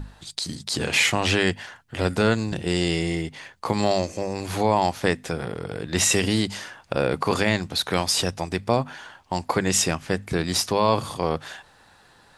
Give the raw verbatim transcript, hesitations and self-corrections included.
qui, qui a changé la donne et comment on voit en fait euh, les séries euh, coréennes parce qu'on s'y attendait pas. On connaissait en fait l'histoire. euh,